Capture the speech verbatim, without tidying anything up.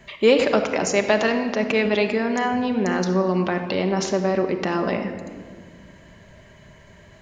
Jejich odkaz je patrný také v regionálním názvu Lombardie na severu Itálie.